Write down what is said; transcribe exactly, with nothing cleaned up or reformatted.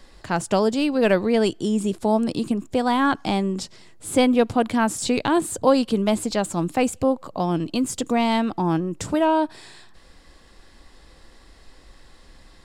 Castology. We've got a really easy form that you can fill out and send your podcast to us, or you can message us on Facebook, on Instagram, on Twitter.